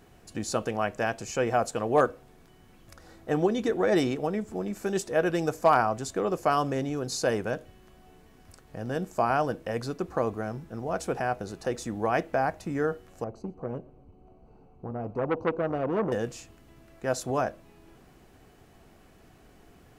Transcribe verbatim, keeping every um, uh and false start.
Let's do something like that to show you how it's going to work. And when you get ready, when you've, when you've finished editing the file, just go to the File menu and save it. And then File and exit the program. And watch what happens. It takes you right back to your FlexiPrint. When I double click on that image, guess what?